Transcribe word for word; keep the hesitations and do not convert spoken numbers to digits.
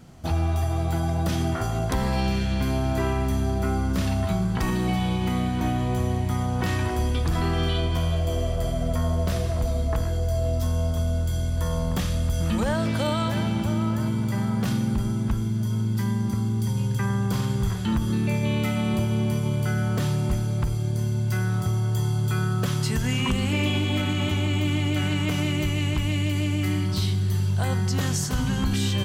Dissolution.